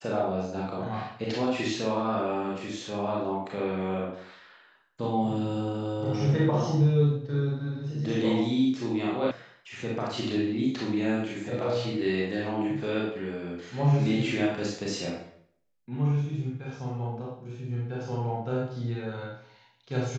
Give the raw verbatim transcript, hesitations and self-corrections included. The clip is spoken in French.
C'est la base, d'accord. Ouais. Et toi, tu seras, euh, tu seras donc euh, dans, Donc je fais euh, partie dans de, de, de, de cette de histoire. l'élite ou bien ouais, tu fais partie de l'élite ou bien tu fais partie Euh, des, des gens du peuple, euh, moi, je mais tu es suis, un peu spécial. moi, je suis une personne lambda. Je suis une personne lambda qui, euh, qui a